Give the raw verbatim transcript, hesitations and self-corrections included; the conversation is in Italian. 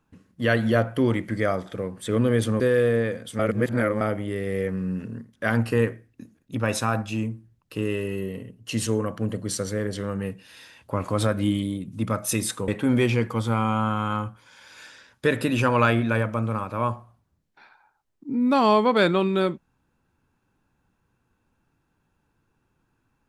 Gli, a- gli attori più che altro, secondo me sono, sono veramente bravi e, mh, e anche i paesaggi che ci sono appunto in questa serie, secondo me, qualcosa di, di pazzesco. E tu invece cosa... Perché diciamo l'hai l'hai abbandonata, va? No, vabbè, non...